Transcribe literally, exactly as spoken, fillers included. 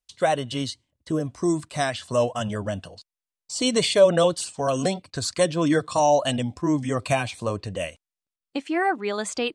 strategies to improve cash flow on your rentals. See the show notes for a link to schedule your call and improve your cash flow today. If you're a real estate